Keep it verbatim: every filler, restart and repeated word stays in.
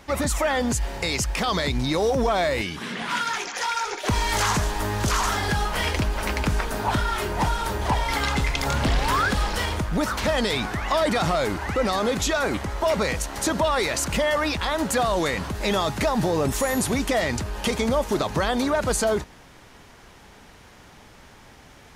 with his friends is coming your way. I don't care. I love it. I don't care. I love it. With Penny, Idaho, Banana Joe, Bobbit, Tobias, Carey and Darwin in our Gumball and Friends weekend, kicking off with a brand new episode